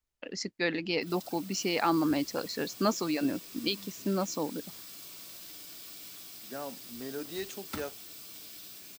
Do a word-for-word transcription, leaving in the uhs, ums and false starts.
Işık, gölge, doku bir şeyi anlamaya çalışıyoruz. Nasıl uyanıyorsun? İlk hissin nasıl oluyor? Ya melodiye çok